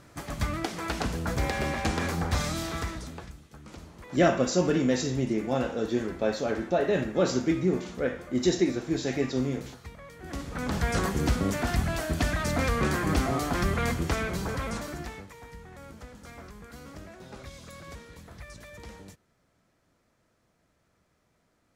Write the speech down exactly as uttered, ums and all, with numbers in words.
Yeah, but somebody messaged me, they want an urgent reply, so I replied them. What's the big deal, right? It just takes a few seconds only.